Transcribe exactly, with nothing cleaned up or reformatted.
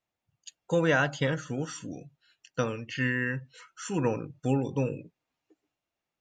沟芽田鼠属等之数种哺乳动物。